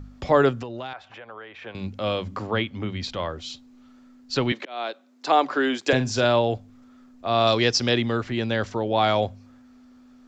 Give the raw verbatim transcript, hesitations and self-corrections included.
part of the last generation of great movie stars. So we've got Tom Cruise, Denzel. Uh, we had some Eddie Murphy in there for a while.